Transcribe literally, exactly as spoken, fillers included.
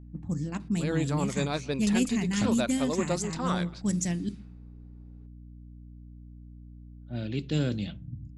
ผลลัพธ์ใหม่ๆเนี่ยค่ะอย่างในฐานะลีดเดอร์ค่ะเราควรจะเอ่อลีดเดอร์เนี่ย